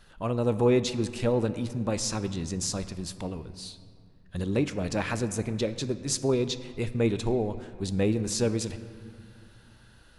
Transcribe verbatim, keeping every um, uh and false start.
On another voyage he was killed and eaten by savages in sight of his followers. And a late writer hazards the conjecture that this voyage, if made at all, was made in the service of